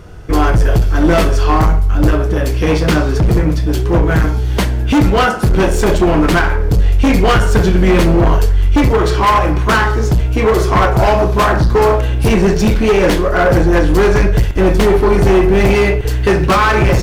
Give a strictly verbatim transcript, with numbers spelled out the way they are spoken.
I love his heart, I love his dedication, I love his commitment to this program. He wants to put Central on the map. He wants Central to be number one. He works hard in practice. He works hard off the practice court. His G P A has, has risen in the three or four years that he's been here. His body has